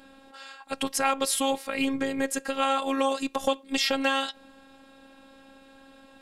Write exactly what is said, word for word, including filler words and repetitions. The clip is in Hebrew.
התוצאה בסוף, האם באמת זה קרה או לא, היא פחות משנה.